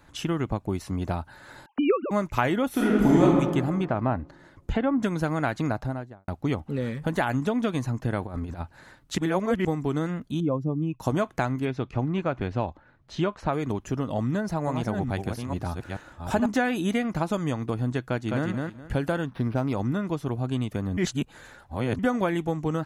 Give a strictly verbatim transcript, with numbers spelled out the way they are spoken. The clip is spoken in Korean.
치료를 받고 있습니다. 바이러스를 보유하고 있긴 합니다만 폐렴 증상은 아직 나타나지 않았고요. 네. 현재 안정적인 상태라고 합니다. 질병관리본부는 이 여성이 검역 단계에서 격리가 돼서 지역사회 노출은 없는 상황이라고 밝혔습니다. 환자의 일행 다섯 명도 현재까지는 별다른 증상이 없는 것으로 확인이 되는지 질병관리본부는